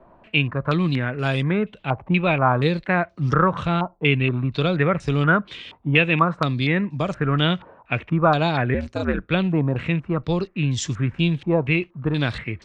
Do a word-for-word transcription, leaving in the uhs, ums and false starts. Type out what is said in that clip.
En Cataluña, la E M E T activa la alerta roja en el litoral de Barcelona y además también Barcelona activa la alerta del plan de emergencia por insuficiencia de drenaje.